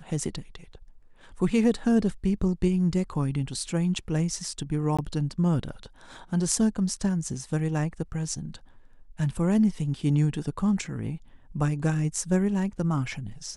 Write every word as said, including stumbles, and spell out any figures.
hesitated, for he had heard of people being decoyed into strange places to be robbed and murdered, under circumstances very like the present, and for anything he knew to the contrary, by guides very like the Marchioness.